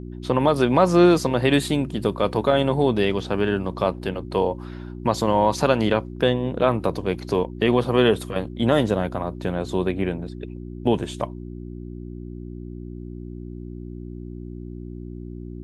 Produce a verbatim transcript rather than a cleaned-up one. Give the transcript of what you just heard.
そのまず、まず、そのヘルシンキとか都会の方で英語喋れるのかっていうのと、まあその、さらにラッペンランタとか行くと、英語喋れる人がいないんじゃないかなっていうのは予想できるんですけど、どうでした？